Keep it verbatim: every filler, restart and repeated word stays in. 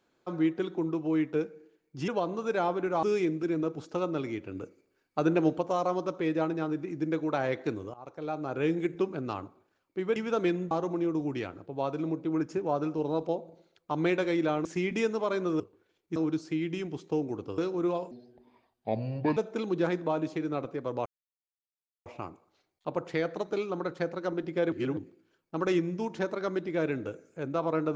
വീട്ടിൽ കൊണ്ടുപോയിട്ട് ജി വന്നത് രാവിലെ ഒരു അത് എന്തിനെന്ന് പുസ്തകം നൽകിയിട്ടുണ്ട്. അതിൻ്റെ മുപ്പത്താറാമത്തെ പേജാണ് ഞാൻ ഇതിൻ്റെ കൂടെ അയക്കുന്നത്. ആർക്കെല്ലാം നരകം കിട്ടും എന്നാണ്. അപ്പോൾ ഇവർ ജീവിതം എന്ത് ആറു മണിയോട് കൂടിയാണ്. അപ്പോൾ വാതിൽ മുട്ടി വിളിച്ച് വാതിൽ തുറന്നപ്പോൾ അമ്മയുടെ കയ്യിലാണ് സി ഡി എന്ന് പറയുന്നത്, ഒരു സി ഡിയും പുസ്തകവും കൊടുത്തത്. ഒരു അമ്പലത്തിൽ മുജാഹിദ് ബാലുശ്ശേരി നടത്തിയ പ്രഭാഷണമാണ്. അപ്പോൾ ക്ഷേത്രത്തിൽ നമ്മുടെ ക്ഷേത്ര കമ്മിറ്റിക്കാരും നമ്മുടെ ഹിന്ദു ക്ഷേത്ര കമ്മിറ്റിക്കാരുണ്ട്, എന്താ പറയേണ്ടത്,